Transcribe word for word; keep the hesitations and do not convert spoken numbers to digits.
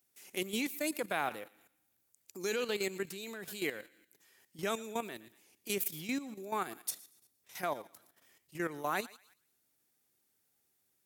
And you think about it, literally in Redeemer here, young woman, if you want help, your life